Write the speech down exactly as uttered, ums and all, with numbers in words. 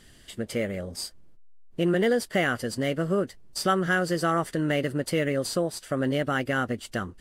Materials. In Manila's Payatas neighborhood, slum houses are often made of material sourced from a nearby garbage dump.